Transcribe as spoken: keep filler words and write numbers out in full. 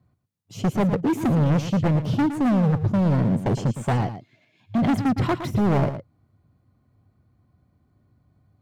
She said that recently she'd been canceling her plans that she'd set, and as we talked through it,